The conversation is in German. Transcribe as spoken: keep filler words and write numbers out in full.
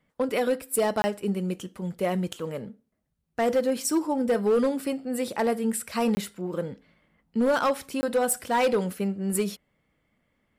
und er rückt sehr bald in den Mittelpunkt der Ermittlungen. Bei der Durchsuchung der Wohnung finden sich allerdings keine Spuren. Nur auf Theodors Kleidung finden sich